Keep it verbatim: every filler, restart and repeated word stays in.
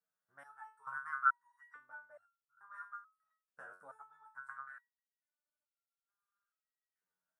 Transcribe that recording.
แมวหลายตัวน่ารักเป็นบางแบบแมวแต่ละตัวทำไม่เหมือนกัน